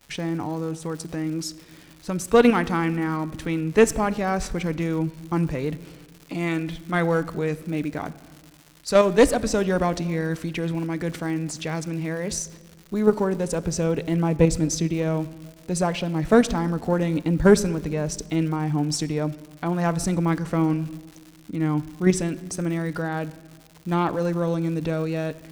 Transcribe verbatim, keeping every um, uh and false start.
all those sorts of things. So I'm splitting my time now between this podcast, which I do unpaid, and my work with Maybe God. So this episode you're about to hear features one of my good friends, Jasmine Harris. We recorded this episode in my basement studio. This is actually my first time recording in person with a guest in my home studio. I only have a single microphone, you know, recent seminary grad, not really rolling in the dough yet.